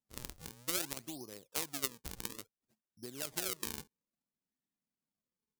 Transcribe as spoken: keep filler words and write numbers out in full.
due nature evolutive della fede